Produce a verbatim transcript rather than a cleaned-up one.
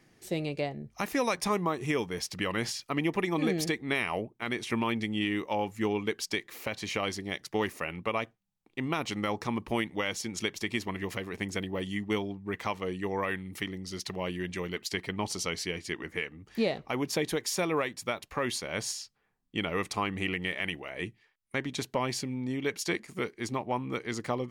thing again. I feel like time might heal this, to be honest. I mean, you're putting on mm. lipstick now, and it's reminding you of your lipstick fetishizing ex-boyfriend, but I imagine there'll come a point where, since lipstick is one of your favourite things anyway, you will recover your own feelings as to why you enjoy lipstick and not associate it with him. Yeah. I would say to accelerate that process, you know, of time healing it anyway, maybe just buy some new lipstick that is not one that is a colour